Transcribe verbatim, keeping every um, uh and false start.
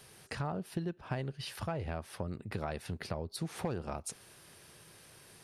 Karl Philipp Heinrich Freiherr von Greifenclau zu Vollrath.